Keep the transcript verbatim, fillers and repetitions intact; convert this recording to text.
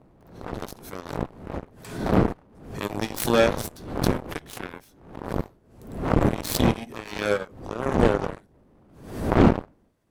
Just to finish. In these last two pictures, we see a uh, little roller